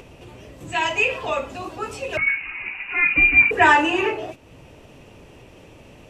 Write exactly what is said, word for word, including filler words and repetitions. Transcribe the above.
যাদের কর্তব্য ছিল প্রাণীর